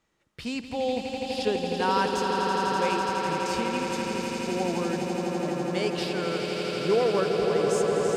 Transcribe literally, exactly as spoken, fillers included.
People should not wait. Continue to move forward and make sure your workplace